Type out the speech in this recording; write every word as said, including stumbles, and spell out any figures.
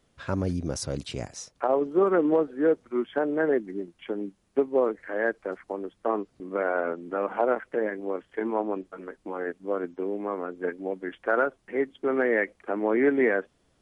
همه این مسائل چی است؟ اوضاع ما زیاد روشن نمیبینیم، چون دو بار هیئت افغانستان و در هر هفته یک بار سه ماه ماندن، ما بار دوم هم از یک ماه بیشتر است. هیچ گونه یک تمایلی است